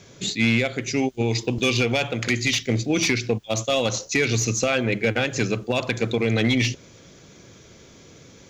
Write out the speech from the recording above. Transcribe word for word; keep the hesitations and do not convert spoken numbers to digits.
И я хочу, чтобы даже в этом критическом случае, чтобы осталось те же социальные гарантии, зарплаты, которые на нынешнем